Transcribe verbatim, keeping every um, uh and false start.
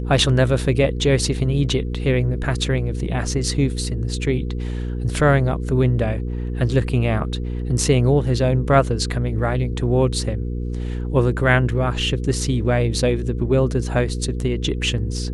I shall never forget Joseph in Egypt hearing the pattering of the ass's hoofs in the street and throwing up the window and looking out and seeing all his own brothers coming riding towards him, or the grand rush of the sea waves over the bewildered hosts of the Egyptians.